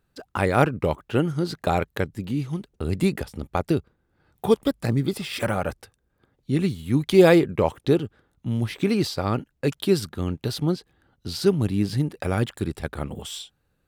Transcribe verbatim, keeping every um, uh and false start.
عیار ڈاکٹرن ہنٛز کارکردگی ہنٛد عادی گژھنہٕ پتہٕ کھوٚت مےٚ تمہ وز شرارت ییٚلہ یو کے آیی ڈاکٹر مشکلی سان أکس گٲنٛٹس منٛز زٕ مریضن ہنٛد علاج کٔرتھ ہیکان اوس۔